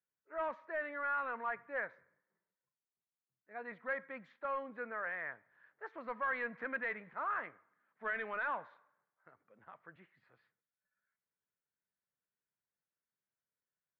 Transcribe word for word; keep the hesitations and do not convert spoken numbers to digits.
They're all standing around him like this. They got these great big stones in their hand. This was a very intimidating time for anyone else, but not for Jesus.